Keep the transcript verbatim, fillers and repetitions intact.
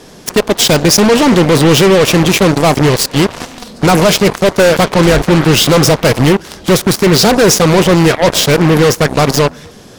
potrzeby samorządu, bo złożyły osiemdziesiąt dwa wnioski na właśnie kwotę taką, jak fundusz nam zapewnił. W związku z tym żaden samorząd nie odszedł, mówiąc tak bardzo